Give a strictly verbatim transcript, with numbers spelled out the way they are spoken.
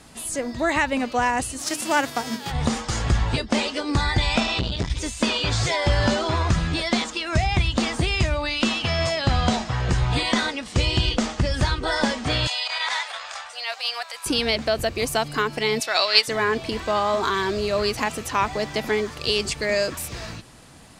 So we're having a blast. It's just a lot of fun. You pay good money to see a show. You best get ready, cause here we go. Get on your feet, cause I'm plugged in. You know, being with the team, it builds up your self-confidence. We're always around people. Um, you always have to talk with different age groups.